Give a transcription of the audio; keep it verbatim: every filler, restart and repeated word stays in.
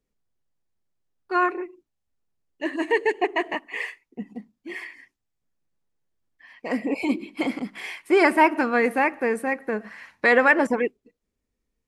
Corre. Sí, exacto, pues, exacto, exacto. Pero bueno, sobre...